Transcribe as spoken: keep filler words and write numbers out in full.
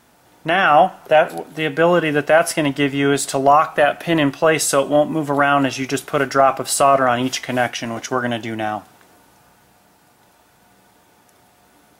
Now, that the ability that that's going to give you is to lock that pin in place so it won't move around as you just put a drop of solder on each connection, which we're going to do now.